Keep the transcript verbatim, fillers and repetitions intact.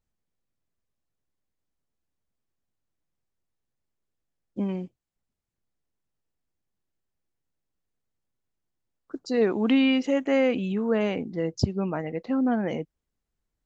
음. 그치. 우리 세대 이후에 이제 지금 만약에 태어나는 애